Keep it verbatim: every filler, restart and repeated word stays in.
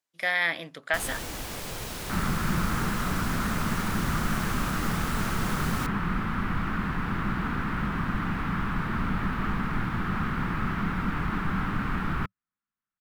Ca en tu casa?